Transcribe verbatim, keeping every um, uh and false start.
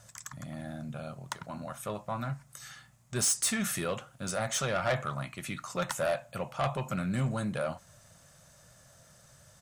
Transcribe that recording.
and uh, we'll get one more Philip on there. This to field is actually a hyperlink. If you click that, it'll pop open a new window,